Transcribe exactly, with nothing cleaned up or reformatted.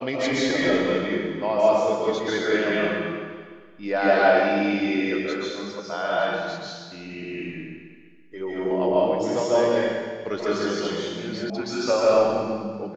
ali, nossa, eu estou escrevendo, e aí eu tenho personagens, e eu, alguns são, né, processos de são